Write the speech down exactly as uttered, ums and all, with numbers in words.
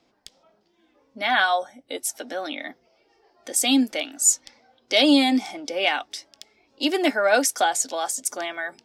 Now it's familiar. The same things, day in and day out. Even the Heroics class had lost its glamour.